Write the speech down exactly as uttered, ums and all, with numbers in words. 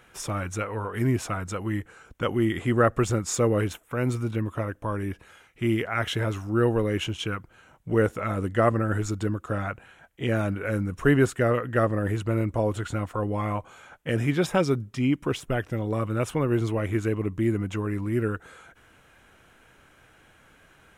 sides that, or any sides that we that we he represents so well. He's friends with the Democratic Party. He actually has real relationship with uh, the governor, who's a Democrat, and and the previous go- governor. He's been in politics now for a while, and he just has a deep respect and a love, and that's one of the reasons why he's able to be the majority leader.